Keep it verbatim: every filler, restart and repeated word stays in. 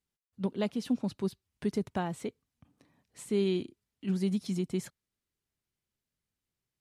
Donc la question qu'on se pose peut-être pas assez, c'est, je vous ai dit qu'ils étaient